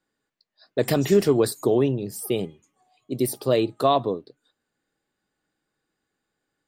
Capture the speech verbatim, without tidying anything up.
The computer was going insane. It displayed garbled